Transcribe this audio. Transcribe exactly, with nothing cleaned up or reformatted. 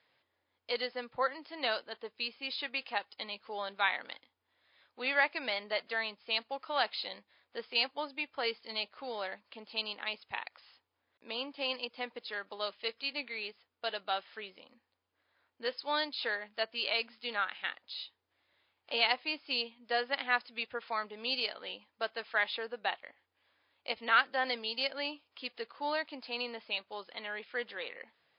It is important to note that the feces should be kept in a cool environment. We recommend that during sample collection, the samples be placed in a cooler containing ice packs. Maintain a temperature below fifty degrees but above freezing. This will ensure that the eggs do not hatch. A F E C doesn't have to be performed immediately, but the fresher the better. If not done immediately, keep the cooler containing the samples in a refrigerator.